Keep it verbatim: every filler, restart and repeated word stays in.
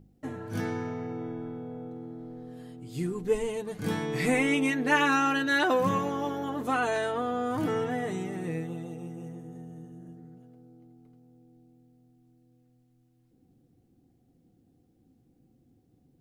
You've been hanging out in that old violin.